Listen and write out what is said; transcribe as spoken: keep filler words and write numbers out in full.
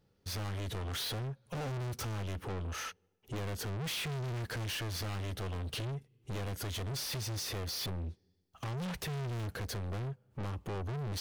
Zahid olursa o ona talip olur. Yaratılmış şeylere karşı zahid olun ki yaratıcınız sizi sevsin. Allah Teala katında mahbubun